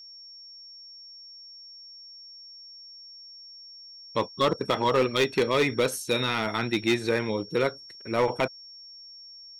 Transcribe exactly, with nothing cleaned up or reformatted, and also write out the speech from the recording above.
فكرت في حوار الاي تي اي، بس انا عندي جيش زي ما قلت لك. لو خدت